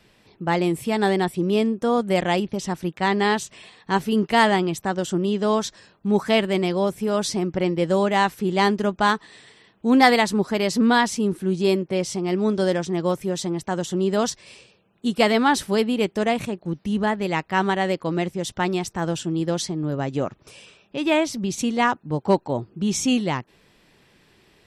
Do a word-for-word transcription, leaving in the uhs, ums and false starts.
Valenciana de nacimiento, de raíces africanas, afincada en Estados Unidos, mujer de negocios, emprendedora, filántropa, una de las mujeres más influyentes en el mundo de los negocios en Estados Unidos y que además fue directora ejecutiva de la Cámara de Comercio España-Estados Unidos en Nueva York. Ella es Visila Bokoko. Visila,